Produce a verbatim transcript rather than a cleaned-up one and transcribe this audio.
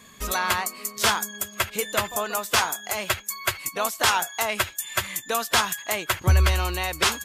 Slide, drop, hit them for no stop, ayy. Don't stop, ayy. Don't stop, ayy. Run a man on that beat.